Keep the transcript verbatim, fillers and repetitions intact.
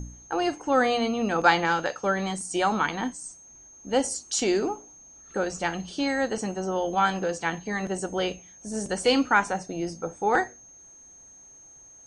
And we have chlorine, and you know by now that chlorine is Cl minus. This two goes down here. This invisible one goes down here invisibly. This is the same process we used before.